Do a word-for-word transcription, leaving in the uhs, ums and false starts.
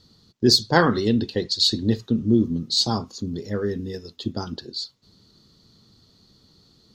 This apparently indicates a significant movement south from the area near the Tubantes.